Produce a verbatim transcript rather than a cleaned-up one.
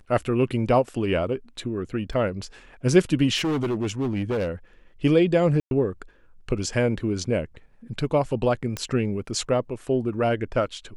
After looking doubtfully at it two or three times, as if to be sure that it was really there, he laid down his work, put his hand to his neck, and took off a blackened string with a scrap of folded rag attached to